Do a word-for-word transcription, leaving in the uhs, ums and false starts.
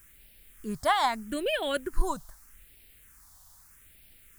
এটা একদমই অদ্ভুত!